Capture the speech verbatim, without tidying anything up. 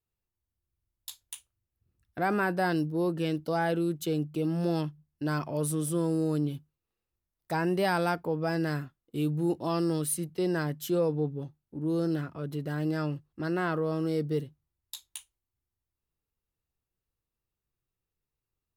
Ramadan bụ oge ntụgharị uche nke mmụọ na ọzụzụ onwe onye, ka ndị Alakụba na-ebu ọnụ site na chi ọbụbọ ruo na ọdịda anyanwụ ma na-arụ ọrụ ebere.